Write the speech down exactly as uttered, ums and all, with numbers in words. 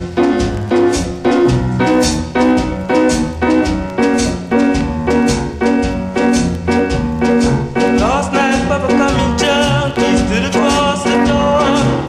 Last night, Papa coming down, he stood across the door.